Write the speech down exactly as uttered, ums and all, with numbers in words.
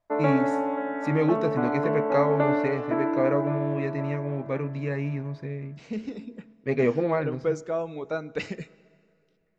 Y s- sí me gusta, sino que ese pescado, no sé, ese pescado era como, ya tenía como varios días ahí, no sé. Me cayó como mal, Era no un sé. pescado mutante.